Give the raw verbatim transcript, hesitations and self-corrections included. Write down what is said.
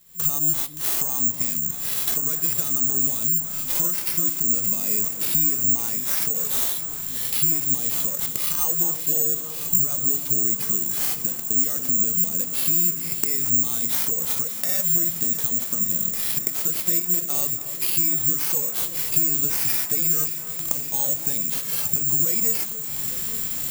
comes from him. So write this down. Number one, first truth to live by is he is my source. He is my source. Powerful, revelatory truth that we are to live by, that he is my source. For everything comes from him. It's the statement of he is your source. He is the sustainer of all things. The greatest